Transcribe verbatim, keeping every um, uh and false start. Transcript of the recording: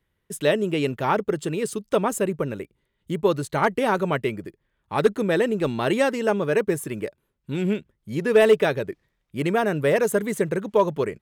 சர்வீஸ்ல நீங்க என் கார் பிரச்சனைய சுத்தமா சரி பண்ணலை, இப்போ அது ஸ்டார்ட்டே ஆக மாட்டேங்குது, அதுக்கும் மேல நீங்க மரியாதை இல்லாம வேற பேசுறீங்க, ம்ஹூம் இது வேலைக்கு ஆகாது, இனிமே நான் வேற சர்வீஸ் சென்டருக்கு போகப் போறேன்.